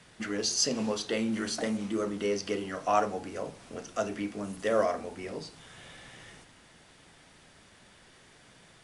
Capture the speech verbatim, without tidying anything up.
The single most dangerous thing you do every day is get in your automobile with other people in their automobiles.